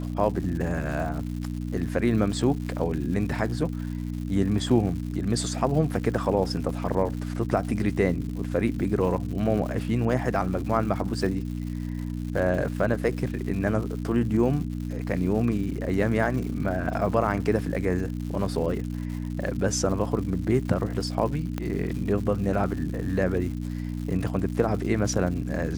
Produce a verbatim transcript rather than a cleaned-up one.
صحاب الفريق الممسوك او اللي انت حاجزه يلمسوهم، يلمسوا اصحابهم، فكده خلاص انت اتحررت، فتطلع تجري تاني والفريق بيجري وراهم وهم موقفين واحد على المجموعه المحبوسه دي. ف... فانا فاكر ان انا طول اليوم كان يومي ايام يعني ما عباره عن كده في الاجازه وانا صغير، بس انا بخرج من البيت اروح لاصحابي نفضل نلعب اللعبه دي. انت كنت بتلعب ايه مثلا